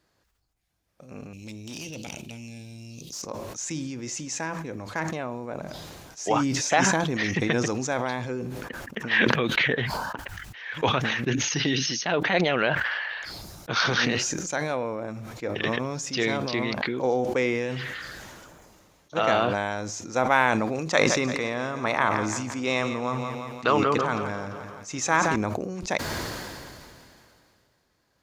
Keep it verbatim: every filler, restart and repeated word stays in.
Ờ, mình nghĩ là bạn đang, ơ, sợ C với C Sharp, kiểu, nó khác nhau bạn ạ. C Ủa, C sao? Sharp thì mình thấy nó giống Java hơn. Ừm. Ô kê. Ủa, Ừm. C C Sharp khác nhau nữa? Ừm, s khác nhau mà bạn, kiểu, nó C Chưa Sharp chưa nó nghiên lại cứu. O O P hơn. Với cả Ờ. là S Java nó cũng chạy trên cái, á, máy ảo là J V M, đúng không? Thì Đúng, đúng, cái đúng. thằng, à, C Sharp thì nó cũng chạy